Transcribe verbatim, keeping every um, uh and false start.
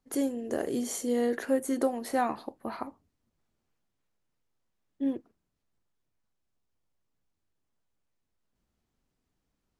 近的一些科技动向，好不好？嗯